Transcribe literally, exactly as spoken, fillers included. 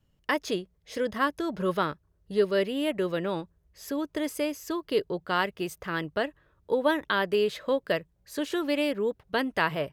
अचि श्रुधातु भ्रुवां य्वोरियडुवङौ सूत्र से सु के उकार के स्थान पर उवङ् आदेश होकर सुषुविरे रूप बनता है।